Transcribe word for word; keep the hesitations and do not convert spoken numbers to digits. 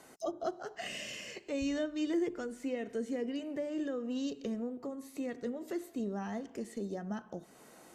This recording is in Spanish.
He ido a miles de conciertos y a Green Day lo vi en un concierto, en un festival que se llama O.